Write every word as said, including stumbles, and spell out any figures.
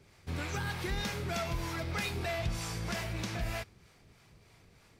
The rock and roll bring me.